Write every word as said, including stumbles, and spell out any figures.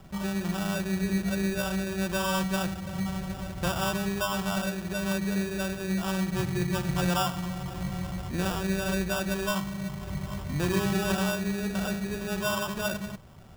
من هذه الأيام المباركات فأروا الله عز وجل من أنفسكم خيرا. يا عباد الله، بلغوا هذه الأشهر المباركات